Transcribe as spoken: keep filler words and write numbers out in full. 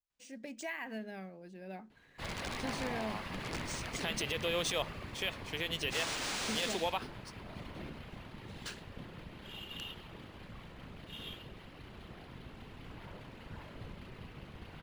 是被架在那儿，我觉得就是看姐姐多优秀，去学学你姐姐，你也出国吧。